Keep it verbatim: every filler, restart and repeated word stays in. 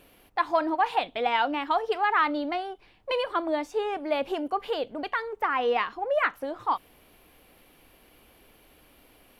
แต่คนเขาก็เห็นไปแล้วไงเขาคิดว่าร้านนี้ไม่ไม่มีความมืออาชีพเลยพิมพ์ก็ผิดดูไม่ตั้งใจอ่ะเขาไม่อยากซื้อของ